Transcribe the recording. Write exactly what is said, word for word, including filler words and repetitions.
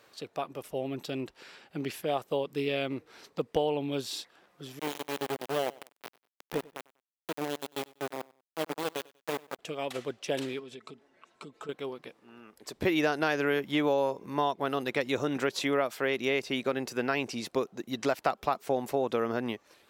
Stick back performance, and and be fair, I thought the um the bowling was was really well. Took out of it, but generally it was a good good cricket wicket. Mm, it's a pity that neither you or Mark went on to get your hundreds. You were out for eighty-eight, he got into the nineties, but you'd left that platform for Durham, hadn't you?